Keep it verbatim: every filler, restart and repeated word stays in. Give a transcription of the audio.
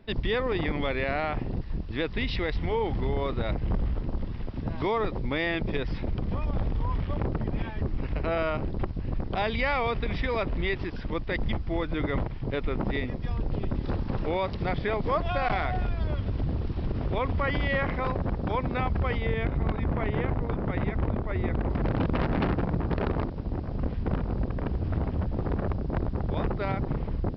первого января две тысячи восьмого года. Да. Город Мемфис. Да. Алья вот решил отметить вот таким подвигом этот день. Вот, нашел вот так. Он поехал, он нам поехал, и поехал, и поехал, и поехал. Вот так.